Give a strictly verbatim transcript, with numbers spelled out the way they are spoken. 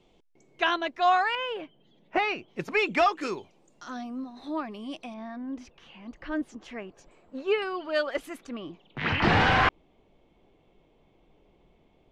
Gamagori! Hey, it's me, Goku! I'm horny and can't concentrate. You will assist me.